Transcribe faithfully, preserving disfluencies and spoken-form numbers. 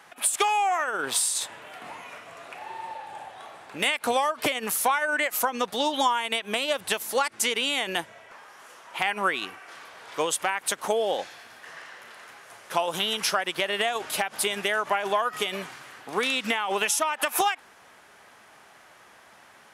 Scores! Nick Larkin fired it from the blue line. It may have deflected in. Henry goes back to Cole. Culhane tried to get it out, kept in there by Larkin. Reed now with a shot deflect.